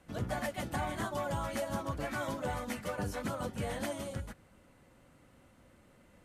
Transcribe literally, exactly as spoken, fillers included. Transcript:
Cuéntale que estaba enamorado y el amor que me ha jurado mi corazón no lo tiene.